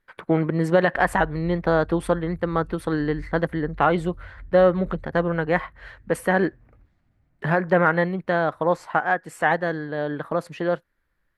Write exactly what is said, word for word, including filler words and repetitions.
تكون بالنسبة لك أسعد من إن أنت توصل لأن أنت ما توصل للهدف اللي أنت عايزه. ده ممكن تعتبره نجاح. بس هل هل ده معناه إن أنت خلاص حققت السعادة اللي خلاص مش هتقدر